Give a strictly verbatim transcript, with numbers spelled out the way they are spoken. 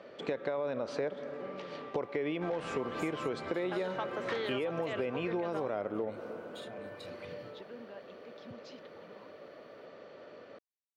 que acaba de nacer, porque vimos surgir su estrella y hemos venido a adorarlo.